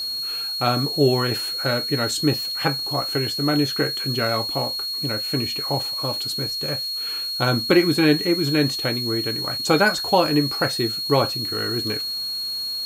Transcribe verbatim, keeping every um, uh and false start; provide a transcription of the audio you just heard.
um, or if uh, you know, Smith hadn't quite finished the manuscript and J R Park, you know, finished it off after Smith's death. Um, but it was an it was an entertaining read anyway. So that's quite an impressive writing career, isn't it?